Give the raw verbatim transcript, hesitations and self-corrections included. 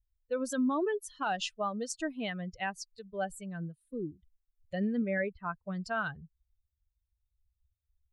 There was a moment's hush while Mister Hammond asked a blessing on the food. Then the merry talk went on.